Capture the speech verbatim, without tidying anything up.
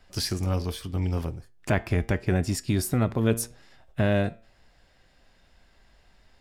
To się znalazło wśród nominowanych. Takie, takie naciski. Justyna, powiedz, e,